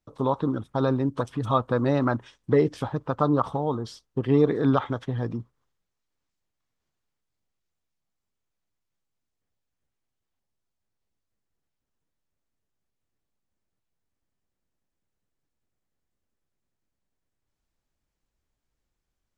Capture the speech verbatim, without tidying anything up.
طلعت من الحالة اللي انت فيها تماما، بقيت في حتة تانية خالص غير اللي احنا فيها دي.